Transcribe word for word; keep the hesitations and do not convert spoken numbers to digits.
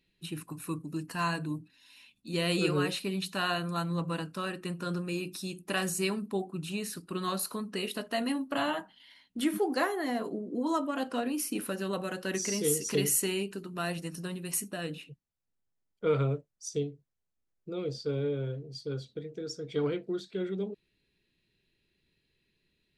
científico que foi publicado. E aí eu Uhum. acho que a gente está lá no laboratório tentando meio que trazer um pouco disso para o nosso contexto, até mesmo para divulgar, né, o, o laboratório em si, fazer o laboratório Sim, crescer, sim. crescer e tudo mais dentro da universidade. Aham, sim. Não, isso é, isso é super interessante. É um recurso que ajuda muito.